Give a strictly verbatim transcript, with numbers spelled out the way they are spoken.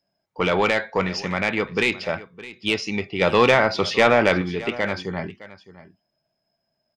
Colabora con el semanario Brecha y es investigadora asociada a la Biblioteca Nacional.